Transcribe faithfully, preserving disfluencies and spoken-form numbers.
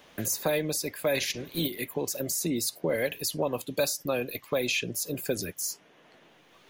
Einstein's famous equation E equals mc squared is one of the best known equations in physics.